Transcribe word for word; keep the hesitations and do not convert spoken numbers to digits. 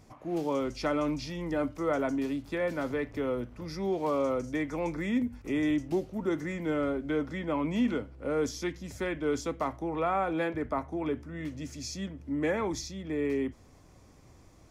Parcours euh, challenging un peu à l'américaine avec euh, toujours euh, des grands greens et beaucoup de greens, euh, de greens en île, euh, ce qui fait de ce parcours-là l'un des parcours les plus difficiles, mais aussi les